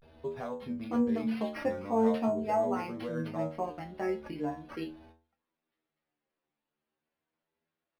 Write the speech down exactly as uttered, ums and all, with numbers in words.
運動服飾開售優惠，全系貨品低至兩折。